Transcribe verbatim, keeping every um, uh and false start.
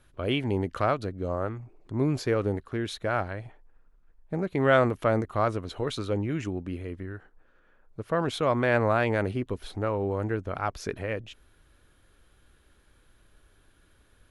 By evening the clouds had gone, the moon sailed in a clear sky, and looking round to find the cause of his horse's unusual behavior, the farmer saw a man lying on a heap of snow under the opposite hedge.